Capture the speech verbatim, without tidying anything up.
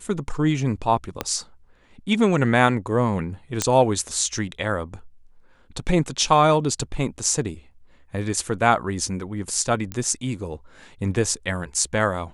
for the Parisian populace. Even when a man grown, it is always the street Arab. To paint the child is to paint the city, and it is for that reason that we have studied this eagle in this errant sparrow.